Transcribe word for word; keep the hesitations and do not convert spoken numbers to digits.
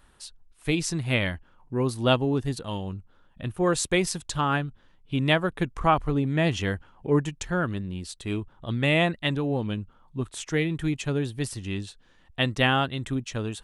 face and hair rose level with his own, and for a space of time he never could properly measure or determine these two. A man and a woman looked straight into each other's visages and down into each other's